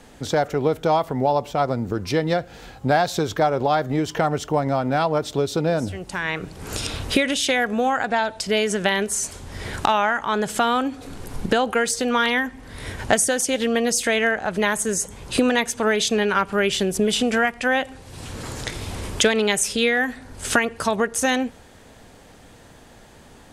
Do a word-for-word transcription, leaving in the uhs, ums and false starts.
This after liftoff from Wallops Island, Virginia. NASA's got a live news conference going on now. Let's listen in. Eastern time. Here to share more about today's events are on the phone Bill Gerstenmaier, Associate Administrator of NASA's Human Exploration and Operations Mission Directorate. Joining us here, Frank Culbertson,